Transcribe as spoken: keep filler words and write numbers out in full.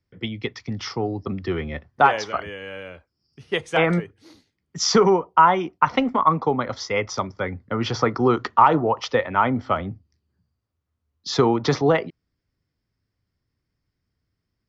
but you get to control them doing it. That's yeah, exactly, fine. Yeah, yeah, yeah. yeah exactly. Um, so I, I think my uncle might have said something. It was just like, look, I watched it and I'm fine. So just let